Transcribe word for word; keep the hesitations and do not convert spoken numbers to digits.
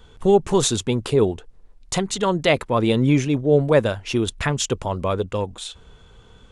Poor Puss has been killed. Tempted on deck by the unusually warm weather, she was pounced upon by the dogs.